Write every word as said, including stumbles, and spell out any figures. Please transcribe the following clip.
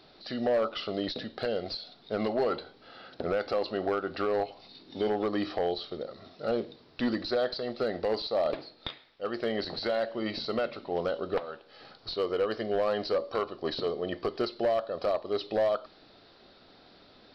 two marks from these two pins in the wood, and that tells me where to drill little relief holes for them. I do the exact same thing both sides. Everything is exactly symmetrical in that regard, so that everything lines up perfectly, so that when you put this block on top of this block,